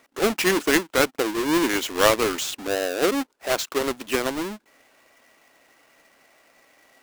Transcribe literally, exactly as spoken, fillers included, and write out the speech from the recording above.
"Don't you think that balloon is rather small?" asked one of the gentlemen.